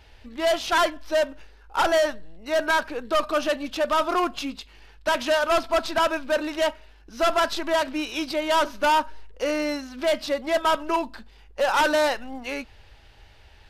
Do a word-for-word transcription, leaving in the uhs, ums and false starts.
mieszańcem, ale jednak do korzeni trzeba wrócić. Także rozpoczynamy w Berlinie. Zobaczymy, jak mi idzie jazda. Yy, wiecie, nie mam nóg, yy, ale... Yy,